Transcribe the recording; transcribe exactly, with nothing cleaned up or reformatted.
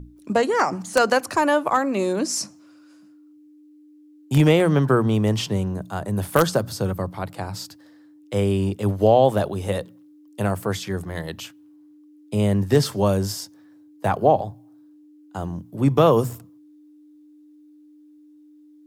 but yeah, so that's kind of our news. You may remember me mentioning uh, in the first episode of our podcast a a wall that we hit in our first year of marriage. And this was that wall. Um, we both